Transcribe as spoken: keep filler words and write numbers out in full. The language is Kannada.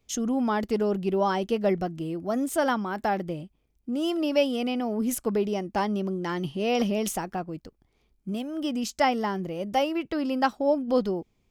ಶುರು ಮಾಡ್ತಿರೋರ್ಗಿರೋ ಆಯ್ಕೆಗಳ್ ಬಗ್ಗೆ ಒಂದ್ಸಲ ಮಾತಾಡ್ದೇ ನೀವ್ನೀವೇ ಏನೇನೋ ಊಹಿಸ್ಕೊಬೇಡಿ ಅಂತ ನಿಮ್ಗ್ ನಾನ್ ಹೇಳ್ ಹೇಳ್ ಸಾಕಾಗೋಯ್ತು. ನಿಮ್ಗಿದ್ ಇಷ್ಟ ಇಲ್ಲ ಅಂದ್ರೆ ದಯ್ವಿಟ್ಟು ಇಲ್ಲಿಂದ ಹೋಗ್ಬೋದು.